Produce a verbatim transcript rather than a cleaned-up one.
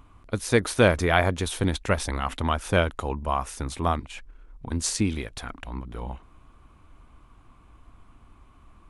At six thirty I had just finished dressing after my third cold bath since lunch, when Celia tapped on the door.